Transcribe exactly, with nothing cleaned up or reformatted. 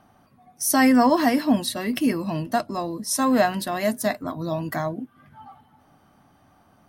細佬喺洪水橋洪德路收養左一隻流浪狗